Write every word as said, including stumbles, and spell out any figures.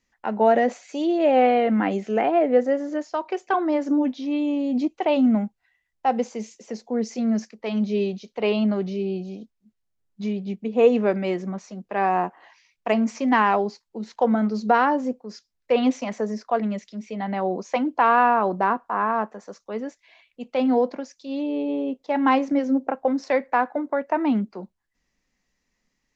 Agora, se é mais leve, às vezes é só questão mesmo de, de treino. Sabe esses, esses cursinhos que tem de, de treino, de, de, de behavior mesmo, assim, para para ensinar os, os comandos básicos. Tem, assim, essas escolinhas que ensinam, né, o sentar, o dar a pata, essas coisas, e tem outros que, que é mais mesmo para consertar comportamento.